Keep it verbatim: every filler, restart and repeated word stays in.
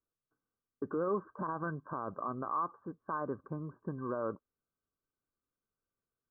The Grove Tavern pub on the opposite side of Kingston Road